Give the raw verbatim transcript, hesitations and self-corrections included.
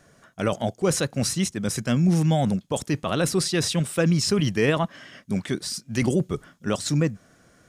Alors, en quoi ça consiste ? Eh bien, c'est un mouvement donc, porté par l'association Famille Solidaire. Donc, des groupes leur soumettent